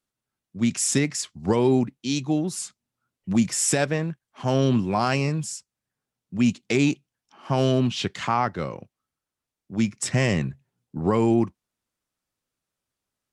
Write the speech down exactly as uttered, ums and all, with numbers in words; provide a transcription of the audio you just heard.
Week six, road Eagles. Week seven, home Lions. Week eight, home Chicago. Week ten, road